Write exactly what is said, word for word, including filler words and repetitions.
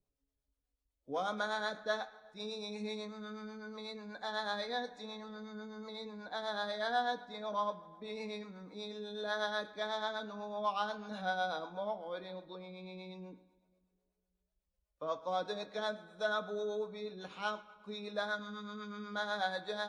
وما تأتيهم من آية من آيات ربهم إلا كانوا عنها معرضين فقد كذبوا بالحق لما جاءوا